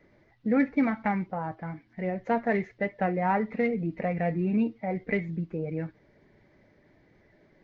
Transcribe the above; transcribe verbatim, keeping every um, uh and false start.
L'ultima campata, rialzata rispetto alle altre di tre gradini, è il presbiterio.